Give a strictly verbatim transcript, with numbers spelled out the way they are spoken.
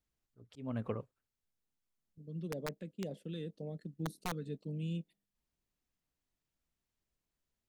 তো কি মনে করো? বন্ধু, ব্যাপারটা কি আসলে তোমাকে বুঝতে হবে যে তুমি